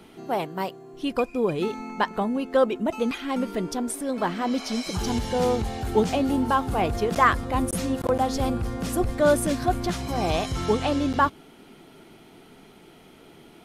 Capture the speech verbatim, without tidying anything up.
khỏe mạnh. Khi có tuổi, bạn có nguy cơ bị mất đến hai mươi phần trăm xương và hai mươi chín phần trăm cơ. Uống Elin Ba khỏe chứa đạm, canxi, collagen, giúp cơ xương khớp chắc khỏe. Uống Elin Ba